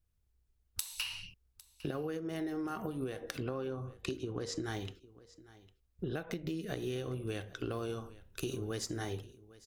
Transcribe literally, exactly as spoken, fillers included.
Lawe mene ma oywek loyo ki i West Nile. Lucky Dee aye oywek loyo ki i West Nile.